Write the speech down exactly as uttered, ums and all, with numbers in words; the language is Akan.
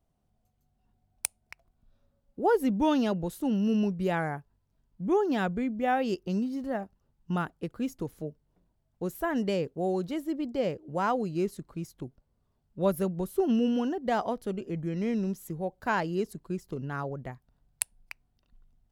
Wɔdzi Bronya bosom mumu biara. Bronya aber biara yɛ enyigida ma ekristofo. Osande wɔwɔ gyezi bi dɛ wɔawo Yesu Kristo. Wɔdze bosom mumu ne da ɔtɔ do aduonu enum si hɔ kaa Yesu Kristo n'awoda.